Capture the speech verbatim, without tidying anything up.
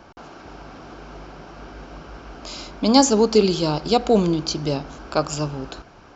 меня зовут илья я помню тебя как зовут